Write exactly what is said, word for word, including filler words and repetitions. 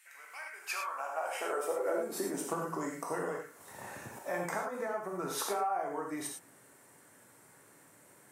Children, I'm not sure, so I didn't see this perfectly clearly. And coming down from the sky were these